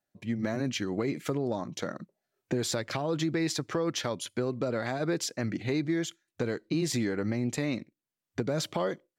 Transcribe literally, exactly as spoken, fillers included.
you manage your weight for the long term. Their psychology-based approach helps build better habits and behaviors that are easier to maintain. The best part?